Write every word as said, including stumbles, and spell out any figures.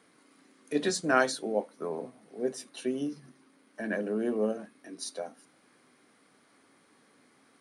It is nice walk though, with trees and a river and stuff.